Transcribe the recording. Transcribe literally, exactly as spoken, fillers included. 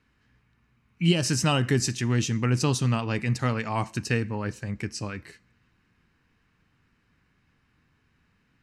yes, it's not a good situation, but it's also not like entirely off the table. I think it's like